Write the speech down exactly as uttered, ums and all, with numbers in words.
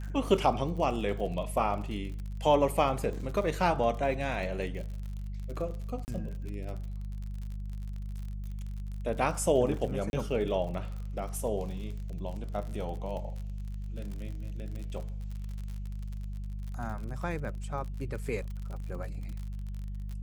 ก็คือทำทั้งวันเลยผมอะฟาร์มทีพอเราฟาร์มเสร็จมันก็ไปฆ่าบอสได้ง่ายอะไรอย่างเงี้ยแล้วก็ก็สนุกดีครับแต่ดาร์กโซนี่ผมยังไม่เคยลองนะดาร์กโซนี้ผมลองได้แป๊บเดียวก็เล่นไม่ไม่เล่นไม่จบอ่าไม่ค่อยแบบชอบอินเทอร์เฟซครับหรือว่ายังไง